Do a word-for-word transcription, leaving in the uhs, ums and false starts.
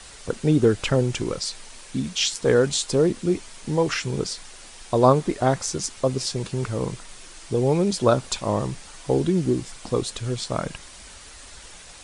but neither turned to us. Each stared straightly motionless along the axis of the sinking cone, the woman's left arm holding Ruth close to her side.